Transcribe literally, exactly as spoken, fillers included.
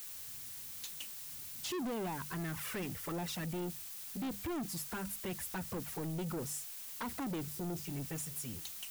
Chidera and her friend Folashade, they plan to start tech startup for Lagos after they finish university.